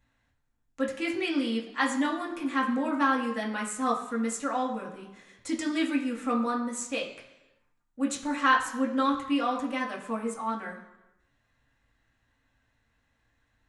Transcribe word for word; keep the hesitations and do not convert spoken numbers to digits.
But give me leave, as no one can have more value than myself for Mister Allworthy, to deliver you from one mistake, which perhaps would not be altogether for his honour.